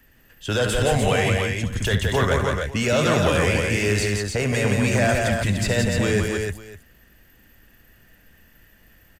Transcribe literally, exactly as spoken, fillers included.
So that's, so that's one way, way to protect your quarterback. quarterback. The, the other, other way, way is, is, hey man, we have to contend with